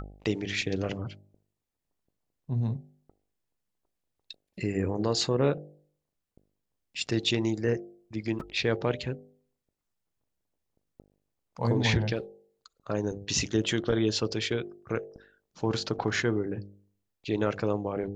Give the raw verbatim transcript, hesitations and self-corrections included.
Demir şeyler var. Hı hı. Ee, ondan sonra işte Jenny ile bir gün şey yaparken Oyun mu konuşurken oynuyorsun? aynen bisiklet çocukları gel Satoshi Forrest'a koşuyor böyle. Jenny arkadan bağırıyor.